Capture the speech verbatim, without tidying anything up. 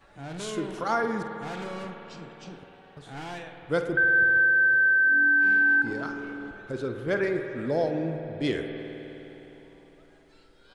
Allô? Surprise! Allô? With yeah, has a very long beard.